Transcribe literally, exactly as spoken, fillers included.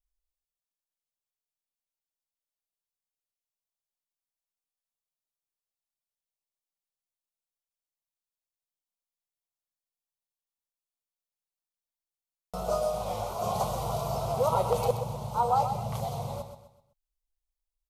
I like it.